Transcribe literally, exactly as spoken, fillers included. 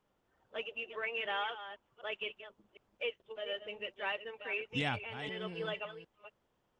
like if you bring it up, like it, it's one of those things that drives them crazy. Yeah, and I, then it'll be like a